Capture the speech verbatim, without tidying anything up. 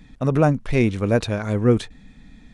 on the blank page of a letter I wrote.